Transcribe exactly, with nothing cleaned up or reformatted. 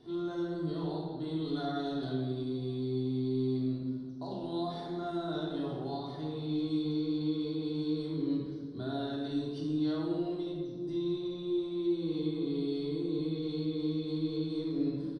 لله رب العالمين الرحمن الرحيم مالك يوم الدين